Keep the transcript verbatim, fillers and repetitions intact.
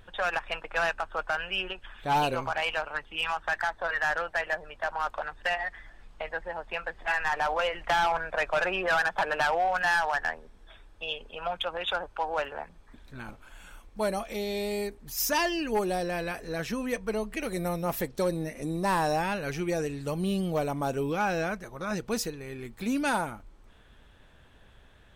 mucho la gente que va de paso a Tandil, claro. Y por ahí los recibimos acá sobre la ruta y los invitamos a conocer, entonces o siempre se dan a la vuelta, un recorrido, van hasta la laguna, bueno, y, y, y muchos de ellos después vuelven. Claro. Bueno, eh, salvo la, la, la, la lluvia, pero creo que no, no afectó en, en nada, la lluvia del domingo a la madrugada, ¿te acordás? Después el, el clima...